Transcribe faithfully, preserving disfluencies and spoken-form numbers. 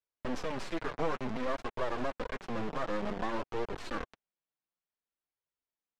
In some secret order, he also brought a much excellent butter and a bottle of syrup.